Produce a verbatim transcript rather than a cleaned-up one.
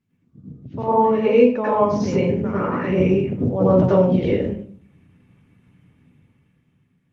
放喺鋼線拿起運動員